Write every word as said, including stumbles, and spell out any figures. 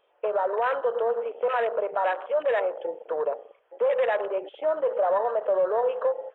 evaluando todo el sistema de preparación de las estructuras, desde la dirección del trabajo metodológico